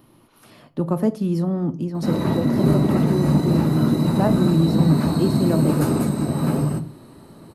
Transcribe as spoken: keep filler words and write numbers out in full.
Donc en fait, ils ont, ils ont cette culture très forte autour de- du kebab où ils ont et fait leur développement.